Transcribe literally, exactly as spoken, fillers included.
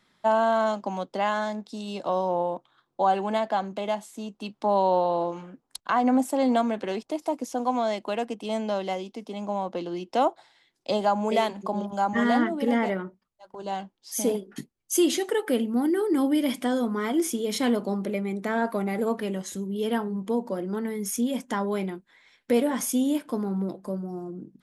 Ah, como tranqui o, o alguna campera así tipo... Ay, no me sale el nombre, pero ¿viste estas que son como de cuero que tienen dobladito y tienen como peludito? Eh, Eh, gamulán, como un gamulán me ah, hubiera quedado claro. espectacular, sí. Sí, sí, yo creo que el mono no hubiera estado mal si ella lo complementaba con algo que lo subiera un poco. El mono en sí está bueno, pero así es como, mu- como